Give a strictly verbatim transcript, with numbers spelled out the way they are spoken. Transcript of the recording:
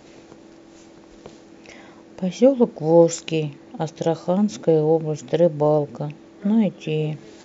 поселок волжский астраханская область рыбалка найти